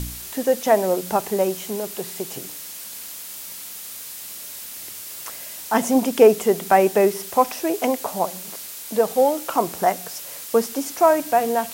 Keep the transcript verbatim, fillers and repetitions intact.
to the general population of the city. As indicated by both pottery and coins, the whole complex was destroyed by natural